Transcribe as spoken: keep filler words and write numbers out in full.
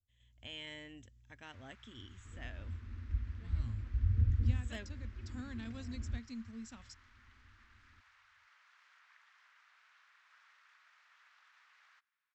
and I got lucky. So. Wow. Yeah, that so, took a turn. I wasn't expecting police officers.